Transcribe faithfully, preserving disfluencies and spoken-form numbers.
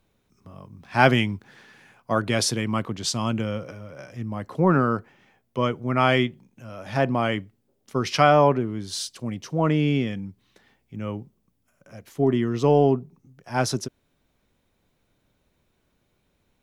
um, having our guest today, Michael Jasonda, uh, in my corner. But when I uh, had my first child, it was twenty twenty, and, you know, at forty years old, assets